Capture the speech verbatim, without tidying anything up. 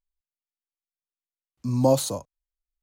masa